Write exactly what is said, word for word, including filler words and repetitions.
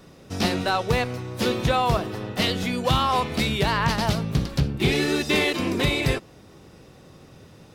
And I wept for joy as you walked the aisle. You didn't mean it.